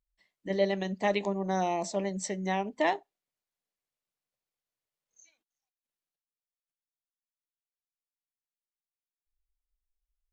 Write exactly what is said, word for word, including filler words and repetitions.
delle elementari con una sola insegnante?